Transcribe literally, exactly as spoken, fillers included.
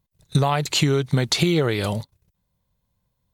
light-cured material.